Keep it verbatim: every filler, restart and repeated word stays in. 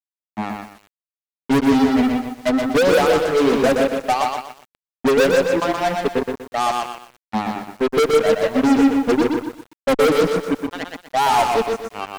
And the way I say it doesn't stop. The rest of my life, it doesn't stop. The rest of my life, it doesn't stop.